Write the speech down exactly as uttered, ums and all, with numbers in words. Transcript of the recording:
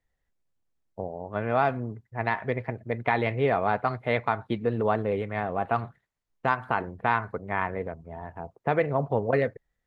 โอ้มันไม่ว่าคณะเป็นคณะเป็นการเรียนที่แบบว่าต้องใช้ความคิดล้วนๆเลยใช่ไหมครับแบบว่าต้องสร้างสรรค์สร้างผลงานอะไรแบบเนี้ยครับถ้าเป็นของผมก็จะ